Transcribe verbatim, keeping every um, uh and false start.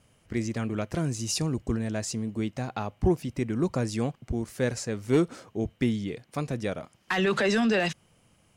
Président de la transition, le colonel Assimi Goïta a profité de l'occasion pour faire ses vœux au pays. Fanta Diarra. À l'occasion de la